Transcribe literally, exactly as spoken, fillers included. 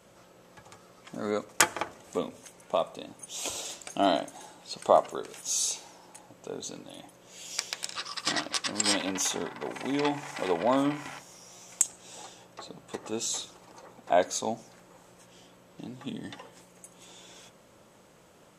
There we go. Boom. Popped in. Alright, so pop rivets. Put those in there. Alright, then we're going to insert the wheel, or the worm. So put this axle in here.